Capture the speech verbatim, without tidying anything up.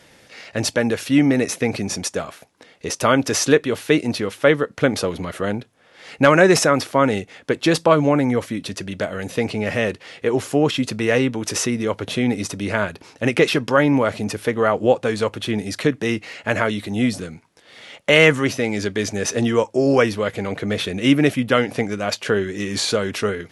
and spend a few minutes thinking some stuff. It's time to slip your feet into your favourite plimsolls, my friend. Now, I know this sounds funny, but just by wanting your future to be better and thinking ahead, it will force you to be able to see the opportunities to be had, and it gets your brain working to figure out what those opportunities could be and how you can use them. Everything is a business, and you are always working on commission. Even if you don't think that that's true, it is so true.